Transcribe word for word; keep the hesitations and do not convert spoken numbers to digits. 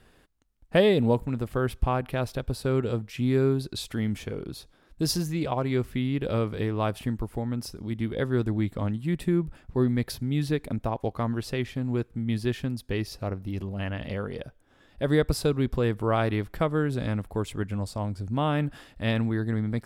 Hey, and welcome to the first podcast episode of Geo's Stream Shows. This is the audio feed of a live stream performance that we do every other week on YouTube, where we mix music and thoughtful conversation with musicians based out of the Atlanta area. Every episode we play a variety of covers and, of course, original songs of mine, and we're going to be